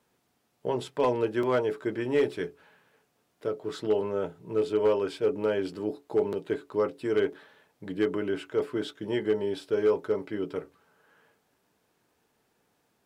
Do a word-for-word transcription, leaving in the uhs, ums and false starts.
Он спал на диване в кабинете, так условно называлась одна из двух комнат их квартиры, где были шкафы с книгами и стоял компьютер.